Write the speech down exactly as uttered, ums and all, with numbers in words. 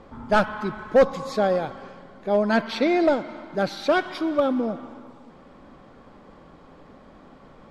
dati poticaja kao načela da sačuvamo